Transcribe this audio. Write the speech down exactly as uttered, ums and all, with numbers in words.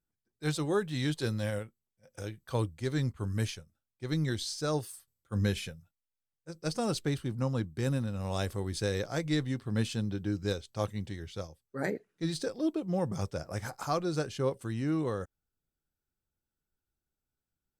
there's a word you used in there uh, called giving permission, giving yourself permission. That's not a space we've normally been in in our life where we say, I give you permission to do this, talking to yourself. Right. Could you say a little bit more about that? Like, how does that show up for you? Or